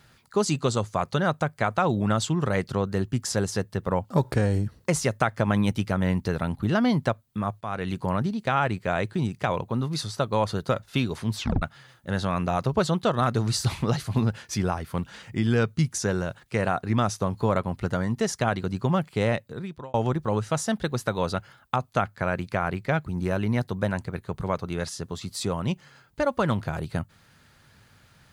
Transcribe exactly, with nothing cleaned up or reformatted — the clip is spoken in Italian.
Così cosa ho fatto? Ne ho attaccata una sul retro del Pixel sette Pro. Ok. E si attacca magneticamente tranquillamente, appare l'icona di ricarica e quindi, cavolo, quando ho visto sta cosa ho detto, eh, figo, funziona, e me sono andato. Poi sono tornato e ho visto l'iPhone, sì l'iPhone, il Pixel che era rimasto ancora completamente scarico. Dico, ma che riprovo, riprovo e fa sempre questa cosa, attacca la ricarica, quindi è allineato bene anche perché ho provato diverse posizioni, però poi non carica.